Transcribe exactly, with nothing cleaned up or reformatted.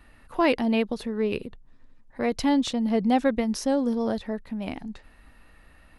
quite unable to read. Her attention had never been so little at her command.